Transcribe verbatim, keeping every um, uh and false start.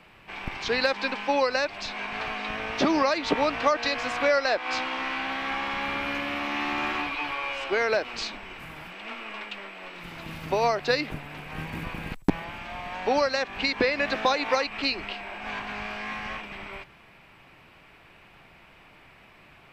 Three left into four left. Two right, one thirty into square left. Square left. forty. Four left, keep in into five right kink.